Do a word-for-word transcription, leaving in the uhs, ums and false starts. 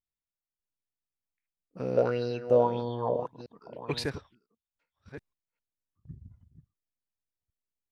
Euh, dans... Auxerre.